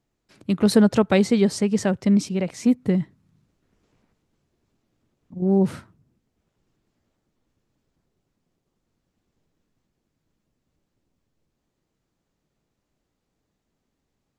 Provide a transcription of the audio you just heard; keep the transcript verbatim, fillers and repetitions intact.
Incluso en otros países yo sé que esa cuestión ni siquiera existe. Uf.